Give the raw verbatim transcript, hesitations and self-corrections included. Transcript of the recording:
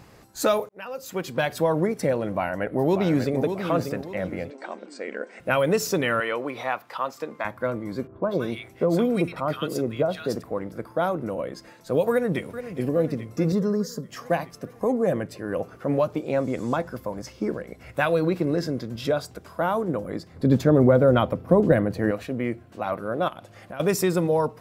So now let's switch back to our retail environment where we'll be using the we'll constant using, ambient compensator. Now in this scenario, we have constant background music playing, so, so we need to constantly, constantly adjust, adjust it according to the crowd noise. So what we're going to do we're gonna is we're going to digitally subtract the program material from what the ambient microphone is hearing. That way we can listen to just the crowd noise to determine whether or not the program material should be louder or not. Now this is a more